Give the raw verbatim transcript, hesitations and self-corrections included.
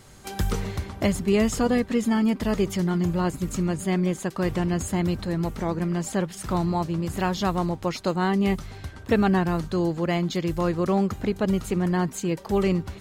S B S odaje priznanje tradicionalnim vlasnicima zemlje sa koje danas emitujemo program na srpskom. Ovim izražavamo poštovanje prema narodu Vurenđeri Vojvurung, pripadnicima nacije Kulin